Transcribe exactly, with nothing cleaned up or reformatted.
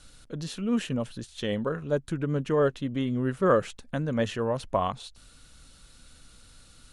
A dissolution of this chamber led to the majority being reversed and the measure was passed.